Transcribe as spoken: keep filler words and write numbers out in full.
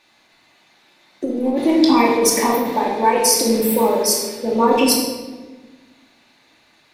The northern part is covered by bright stony forest, the largest